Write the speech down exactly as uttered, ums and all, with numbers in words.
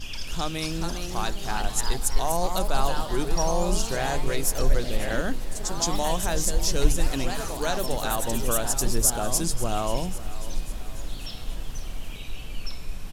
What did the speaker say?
Coming podcast. It's all about RuPaul's Drag Race over there. Jamal has chosen an incredible album for us to discuss as well.